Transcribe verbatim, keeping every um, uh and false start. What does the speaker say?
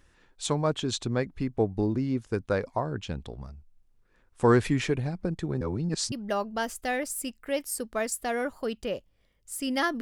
so much as to make people believe that they are gentlemen. For if you should happen to enjoy a blockbuster secret superstarৰ সৈতে চীনা